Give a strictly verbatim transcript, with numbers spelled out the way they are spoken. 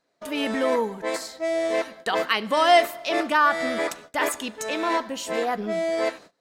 Wie Blut. Doch ein Wolf im Garten, das gibt immer Beschwerden.